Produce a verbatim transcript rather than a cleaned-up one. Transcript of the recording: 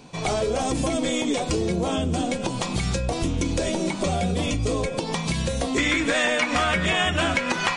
A la familia cubana, tempranito y de mañana.